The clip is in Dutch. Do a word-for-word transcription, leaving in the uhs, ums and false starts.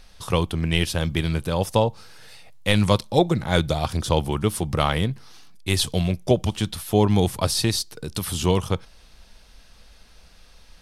grote meneer zijn binnen het elftal. En wat ook een uitdaging zal worden voor Bryan, is om een koppeltje te vormen of assist te verzorgen